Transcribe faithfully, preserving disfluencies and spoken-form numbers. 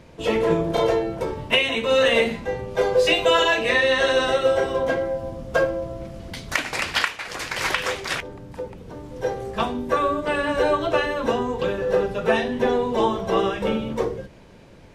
Anybody sing my girl? Come from Alabama with a banjo on my knee.